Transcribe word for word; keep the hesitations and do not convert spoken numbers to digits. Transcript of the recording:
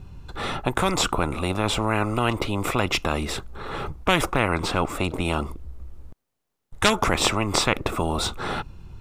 and consequently there's around nineteen fledge days. Both parents help feed the young. Goldcrests are insectivores,